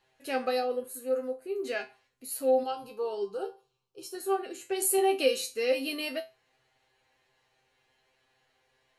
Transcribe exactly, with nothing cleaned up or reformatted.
Bayağı olumsuz yorum okuyunca bir soğumam gibi oldu. İşte sonra üç beş sene geçti. Yeni eve